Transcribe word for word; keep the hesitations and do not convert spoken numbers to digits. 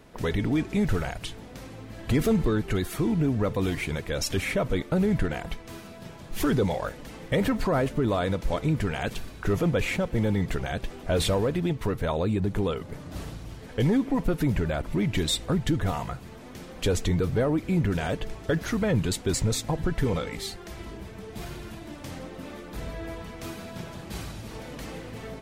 Created with Internet. Giving birth to a full new revolution against the shopping on Internet. Furthermore, enterprise relying upon Internet, driven by shopping on Internet, has already been prevailing in the globe. A new group of Internet regions are to come. Just in the very Internet are tremendous business opportunities.